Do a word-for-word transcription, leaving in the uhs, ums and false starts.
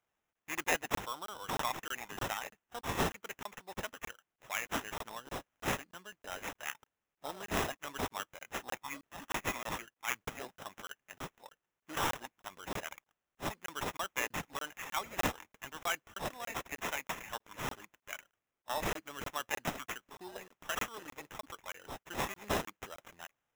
Need a bed that's firmer or softer on either side? Helps you keep it a comfortable temperature. Quiets their snores? Sleep Number does that. Only Sleep Number smart beds let you choose your ideal comfort and support through the Sleep Number setting. Sleep Number smart beds learn how you sleep and provide personalized insights to help you sleep better. All Sleep Number smart beds feature cooling, pressure-relieving comfort layers for soothing sleep throughout the night.